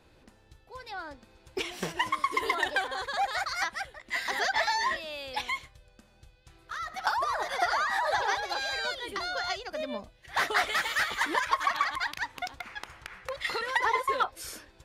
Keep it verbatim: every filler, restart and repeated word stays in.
コーネはあ、いいのかでも。